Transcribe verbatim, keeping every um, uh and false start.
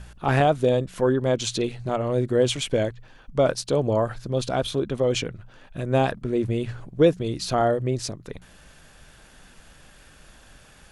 I have then, for your majesty, not only the greatest respect, but still more, the most absolute devotion, and that, believe me, with me, sire, means something.